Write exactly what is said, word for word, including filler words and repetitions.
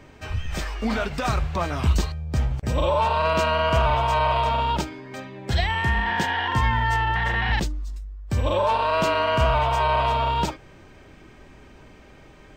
Un'ardarpana.